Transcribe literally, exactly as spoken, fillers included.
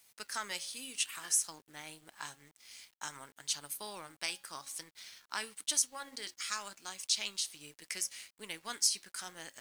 become a huge household name um, um, on, on Channel four, on Bake Off. And I just wondered how had life changed for you? Because, you know, once you become a,